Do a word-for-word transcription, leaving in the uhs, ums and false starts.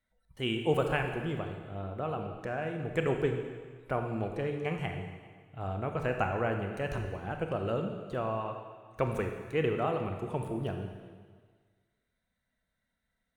Thì overtime cũng như vậy, à, đó là một cái một cái doping trong một cái ngắn hạn, à, nó có thể tạo ra những cái thành quả rất là lớn cho công việc. Cái điều đó là mình cũng không phủ nhận.